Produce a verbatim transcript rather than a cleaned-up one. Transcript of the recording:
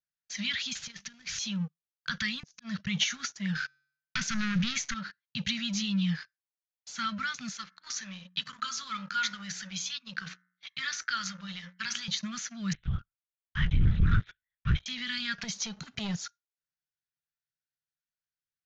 сверхъестественных сил, о таинственных предчувствиях, о самоубийствах и привидениях. Сообразно со вкусами и кругозором каждого из собеседников и рассказы были различного свойства. Один из нас, по всей вероятности, купец,